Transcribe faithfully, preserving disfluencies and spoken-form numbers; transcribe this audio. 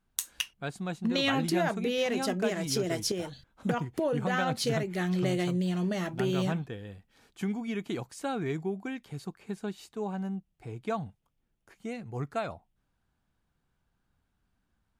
말씀하신 대로 만리장성이 평양까지 난감한데 중국이 이렇게 역사 왜곡을 계속해서 시도하는 배경, 그게 뭘까요?